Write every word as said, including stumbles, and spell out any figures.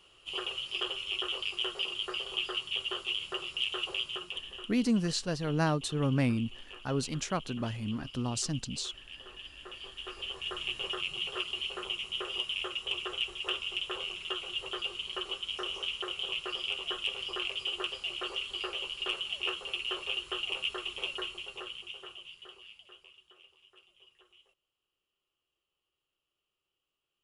Reading this letter aloud to Romain, I was interrupted by him at the last sentence.